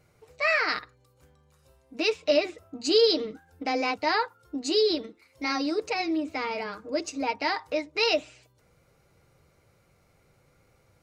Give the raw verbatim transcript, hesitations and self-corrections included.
Fa. This is Jim, the letter Jim. Now you tell me, Saira, which letter is this?